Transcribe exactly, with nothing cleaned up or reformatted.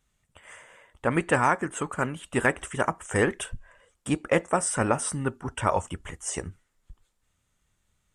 Damit der Hagelzucker nicht direkt wieder abfällt, gib etwas zerlassene Butter auf die Plätzchen.